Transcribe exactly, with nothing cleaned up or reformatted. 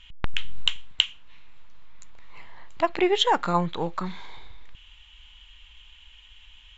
так привяжи аккаунт okko